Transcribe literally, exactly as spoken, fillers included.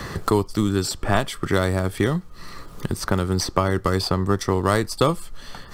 go through this patch which I have here. It's kind of inspired by some virtual riot stuff,